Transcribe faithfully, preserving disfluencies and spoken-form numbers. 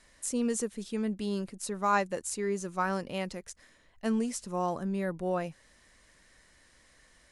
It seemed as if a human being could survive that series of violent antics, and least of all, a mere boy.